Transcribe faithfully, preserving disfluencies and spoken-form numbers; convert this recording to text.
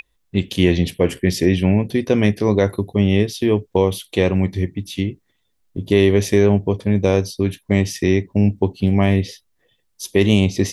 e que a gente pode conhecer junto, e também tem lugar que eu conheço e eu posso, quero muito repetir, e que aí vai ser uma oportunidade sua de conhecer com um pouquinho mais experiência,